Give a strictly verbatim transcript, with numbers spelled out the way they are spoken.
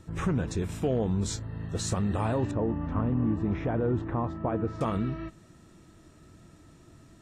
primitive forms. The sundial told time using shadows cast by the sun.